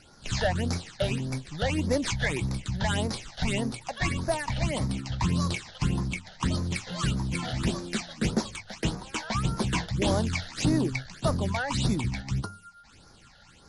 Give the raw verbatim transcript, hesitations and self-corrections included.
Seven, eight, lay them straight. Nine, ten, a big fat hen. One, two, buckle my shoe.